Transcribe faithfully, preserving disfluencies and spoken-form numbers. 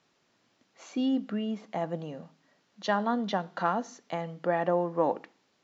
Sea Breeze Avenue Jalan Janggus and Braddell Road